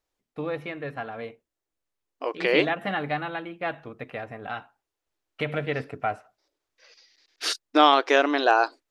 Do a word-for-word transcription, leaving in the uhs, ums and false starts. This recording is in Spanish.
tú desciendes a la B. Ok. Y si el Arsenal gana la liga, tú te quedas en la A. ¿Qué prefieres que pase? No, quedarme en la A.